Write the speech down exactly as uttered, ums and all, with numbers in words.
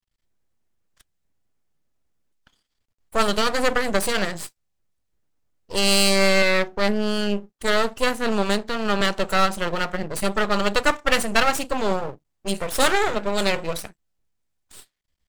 Cuando tengo que hacer presentaciones, eh, pues mm, creo que hasta el momento no me ha tocado hacer alguna presentación, pero cuando me toca presentarme así como mi persona, me pongo nerviosa.